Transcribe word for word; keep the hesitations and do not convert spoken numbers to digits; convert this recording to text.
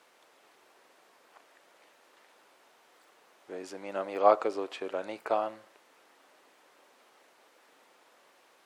ואיזה מין אמירה כזאת של אני כאן,